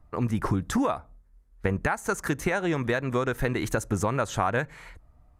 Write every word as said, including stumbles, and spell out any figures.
Um die Kultur. Wenn das das Kriterium werden würde, fände ich das besonders schade.